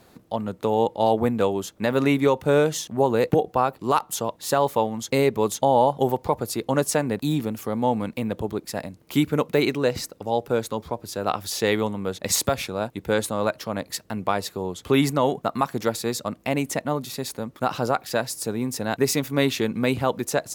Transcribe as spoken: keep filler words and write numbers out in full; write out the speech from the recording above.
on the door or windows. Never leave your purse, wallet, book bag, laptop, cell phones, earbuds or other property unattended even for a moment in the public setting. Keep an updated list of all personal property that have serial numbers, especially your personal electronics and bicycles. Please note that M A C addresses on any technology system that has access to the internet. This information may help detect